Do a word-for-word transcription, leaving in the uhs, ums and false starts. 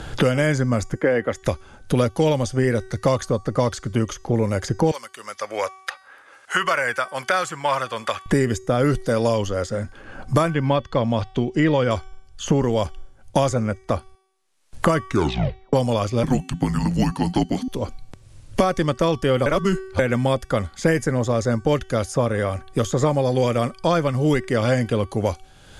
Työn ensimmäisestä keikasta tulee kolmas viidettä kaksituhattakaksikymmentäyksi kuluneeksi kolmekymmentä vuotta. Hyväreitä on täysin mahdotonta tiivistää yhteen lauseeseen. Bändin matkaan mahtuu iloja, surua, asennetta. Kaikki on suomalaiselle rockibandille voikaan tapahtua. Päätimme taltioida Räbyheiden matkan seitsemänosaiseen podcast-sarjaan, jossa samalla luodaan aivan huikea henkilökuva